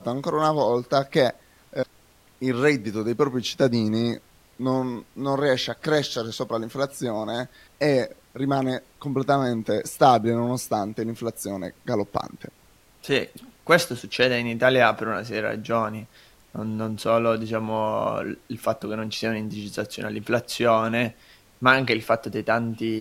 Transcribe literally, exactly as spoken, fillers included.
ancora una volta che eh, il reddito dei propri cittadini non, non riesce a crescere sopra l'inflazione e rimane completamente stabile nonostante l'inflazione galoppante. Sì, questo succede in Italia per una serie di ragioni, non, non solo diciamo il fatto che non ci sia un'indicizzazione all'inflazione, ma anche il fatto dei tanti